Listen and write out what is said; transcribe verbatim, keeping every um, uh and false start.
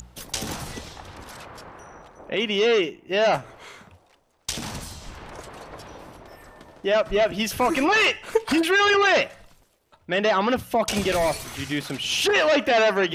eighty-eight, yeah. Yep, yep, he's fucking lit! He's really lit! Mende, I'm gonna fucking get off if you do some shit like that ever again.